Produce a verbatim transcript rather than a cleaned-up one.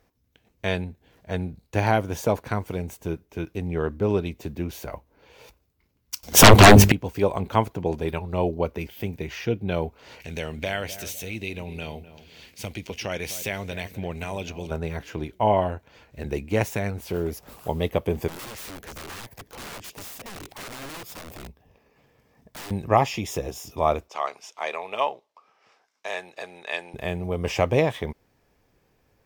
and and to have the self-confidence to, to in your ability to do so. Sometimes people feel uncomfortable. They don't know what they think they should know, and they're embarrassed to say they don't know. Some people try to sound and act more knowledgeable than they actually are, and they guess answers or make up information because they lack the courage to say, I don't know something. And Rashi says a lot of times, I don't know. And and and, and we're meshabeach him.